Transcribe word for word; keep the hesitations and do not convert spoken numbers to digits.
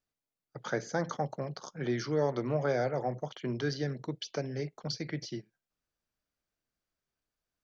Après cinq rencontres, les joueurs de Montréal remportent une deuxième Coupe Stanley consécutive.